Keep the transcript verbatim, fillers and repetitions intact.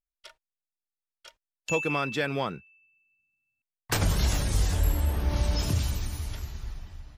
Pokemon Gen one.